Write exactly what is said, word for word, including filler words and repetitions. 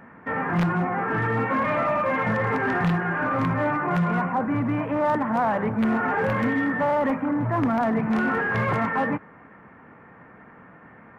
يا حبيبي يا الهالكني من غيرك انت مالكني يا حبيبي